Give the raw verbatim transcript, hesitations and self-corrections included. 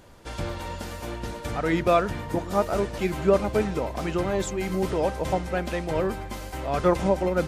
আৰু এইবাৰ প্ৰকাশ আৰক্ষীৰ বৃহৎ সাফল্য আমি জনাই আছোঁ এই মুহূৰ্তত অসম প্ৰাইম টাইমৰ দৰ্শকসকলৰ